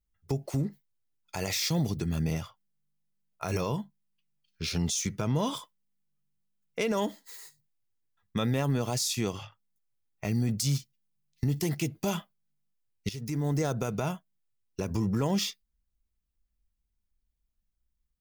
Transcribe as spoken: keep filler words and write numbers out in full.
beaucoup à la chambre de ma mère. Alors, je ne suis pas mort? Eh non! Ma mère me rassure. Elle me dit, ne t'inquiète pas. J'ai demandé à Baba, la boule blanche,